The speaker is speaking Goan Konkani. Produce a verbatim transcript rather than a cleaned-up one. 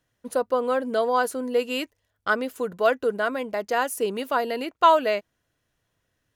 आमचो पंगड नवो आसून लेगीत आमी फुटबॉल टूर्नामेंटाच्या सॅमी फायनलींत पावले.